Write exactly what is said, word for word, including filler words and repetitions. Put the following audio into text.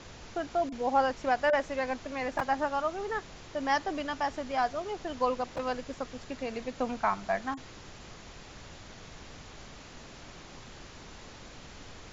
फिर तो बहुत अच्छी बात है। वैसे भी अगर तुम मेरे साथ ऐसा करोगे भी ना तो मैं तो बिना पैसे दिए आ जाऊंगी, फिर गोलगप्पे वाले की सब कुछ की ठेली पे तुम काम करना।